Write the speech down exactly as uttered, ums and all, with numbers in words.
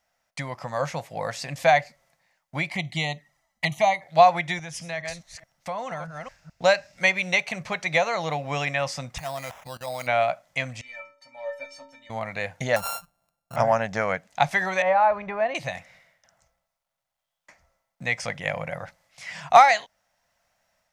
do a commercial for us. In fact, we could get, in fact, while we do this next phoner, let maybe Nick can put together a little Willie Nelson telling us we're going to M G M tomorrow, if that's something you want to do. Yeah, I want to do it. I figure with A I, we can do anything. Nick's like, yeah, whatever. All right.